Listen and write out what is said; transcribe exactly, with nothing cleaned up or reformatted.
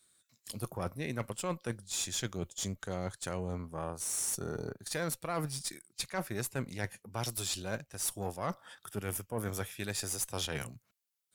Dokładnie. I na początek dzisiejszego odcinka chciałem was, e, chciałem sprawdzić, ciekawy jestem, jak bardzo źle te słowa, które wypowiem za chwilę, się zestarzeją.